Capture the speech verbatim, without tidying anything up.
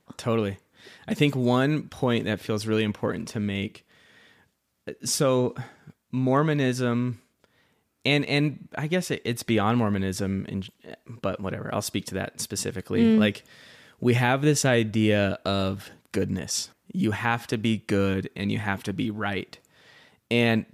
Totally. I think one point that feels really important to make, so Mormonism, and and I guess it, it's beyond Mormonism, and but whatever, I'll speak to that specifically. Mm. Like, we have this idea of goodness. You have to be good and you have to be right. And